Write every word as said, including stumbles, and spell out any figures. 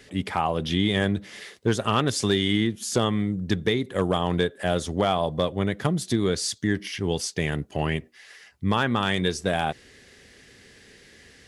ecology. And there's honestly some debate around it as well. But when it comes to a spiritual standpoint, my mind is that